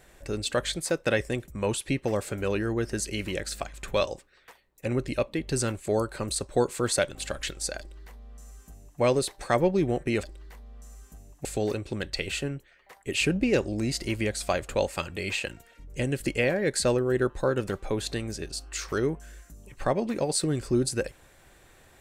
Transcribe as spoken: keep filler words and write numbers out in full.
The instruction set that I think most people are familiar with is A V X five twelve, and with the update to Zen four comes support for said instruction set. While this probably won't be a full implementation, it should be at least A V X five twelve Foundation, and if the A I Accelerator part of their postings is true, it probably also includes the